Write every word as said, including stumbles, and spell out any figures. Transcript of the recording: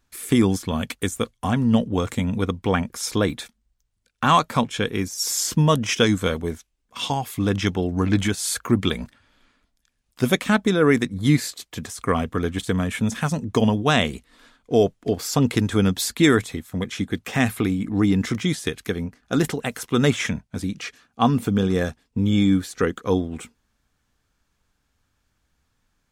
feels like is that I'm not working with a blank slate. Our culture is smudged over with half-legible religious scribbling. The vocabulary that used to describe religious emotions hasn't gone away or, or sunk into an obscurity from which you could carefully reintroduce it, giving a little explanation as each unfamiliar, new stroke old